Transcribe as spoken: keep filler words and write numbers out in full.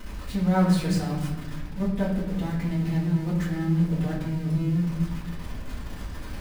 She roused herself, looked up at the darkening heaven, looked round at the darkening moon.